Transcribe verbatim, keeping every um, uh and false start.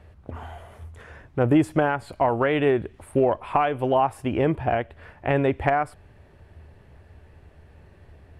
Now these masks are rated for high velocity impact, and they pass